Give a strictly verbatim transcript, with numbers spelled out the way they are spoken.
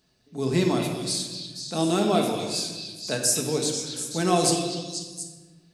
will hear my voice. They'll know my voice. That's the voice. When I was